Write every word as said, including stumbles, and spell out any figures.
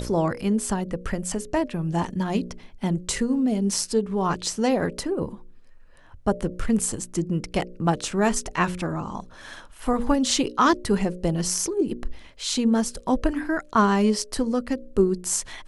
floor inside the princess' bedroom that night, and two men stood watch there too. But the princess didn't get much rest after all, for when she ought to have been asleep, she must open her eyes to look at Boots